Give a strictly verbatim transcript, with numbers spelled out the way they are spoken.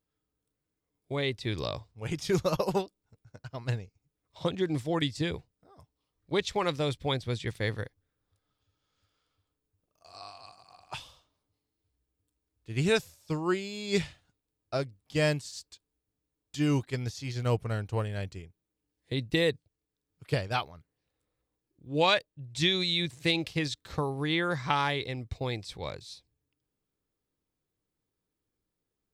Way too low. Way too low? How many? one hundred forty-two. Oh. Which one of those points was your favorite? Uh, did he hit a three against Duke in the season opener in twenty nineteen? He did. Okay, that one. What do you think his career high in points was?